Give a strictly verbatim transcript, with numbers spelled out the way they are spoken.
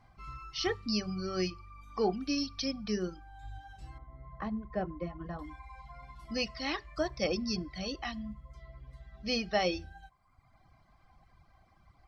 Rất nhiều người cũng đi trên đường. Anh cầm đèn lồng, người khác có thể nhìn thấy anh. Vì vậy,